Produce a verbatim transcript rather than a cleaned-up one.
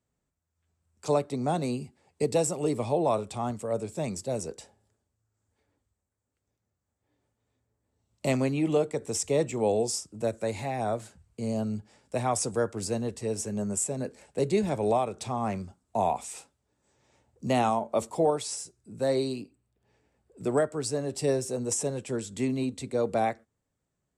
collecting money, it doesn't leave a whole lot of time for other things, does it? And when you look at the schedules that they have in the House of Representatives and in the Senate, they do have a lot of time off. Now, of course, they, the representatives and the senators do need to go back